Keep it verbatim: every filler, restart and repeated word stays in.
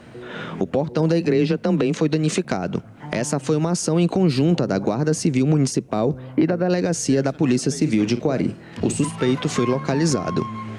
O portão da igreja também foi danificado. Essa foi uma ação em conjunta da Guarda Civil Municipal e da Delegacia da Polícia Civil de Coari. O suspeito foi localizado.